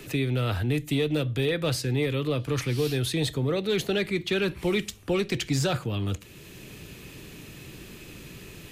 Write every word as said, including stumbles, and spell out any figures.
Aktivna niti jedna beba se nije rodila prošle godine u Sinjskom rodilištu, neki će reći politički zahvalna.